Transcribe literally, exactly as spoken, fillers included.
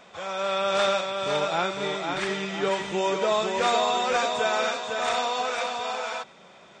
تو امیری و خدا یارت